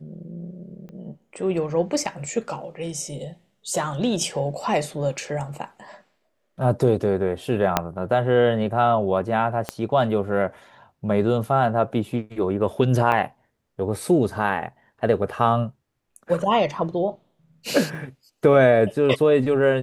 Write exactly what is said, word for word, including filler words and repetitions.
嗯，就有时候不想去搞这些，想力求快速的吃上饭。啊，对对对，是这样子的。但是你看我家他习惯就是每顿饭他必须有一个荤菜，有个素菜，还得有个汤。我家也差不多。对，就是所以就是